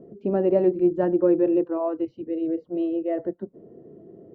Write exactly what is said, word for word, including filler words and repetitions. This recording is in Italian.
tutti i materiali utilizzati poi per le protesi, per i pacemaker, per tutti